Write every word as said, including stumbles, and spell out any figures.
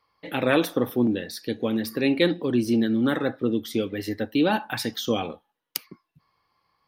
Té arrels profundes, que quan es trenquen originen una reproducció vegetativa asexual.